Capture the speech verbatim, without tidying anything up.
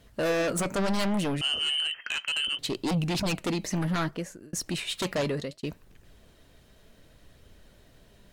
uh, za to oni nemůžou. Že? I když některý psi možná spíš štěkají do řeči.